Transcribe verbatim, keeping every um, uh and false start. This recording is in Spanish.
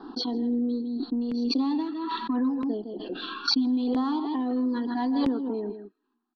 administrada por un jefe, similar a un alcalde europeo.